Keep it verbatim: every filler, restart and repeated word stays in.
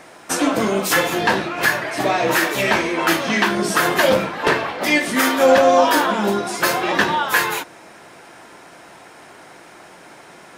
That's why we came to you. So if you know the roots of it.